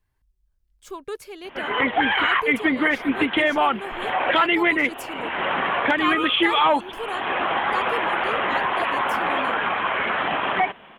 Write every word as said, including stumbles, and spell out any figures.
ছোট ছেলেটা Ethan Christensen came on. Can he win it? Can he win the shootout?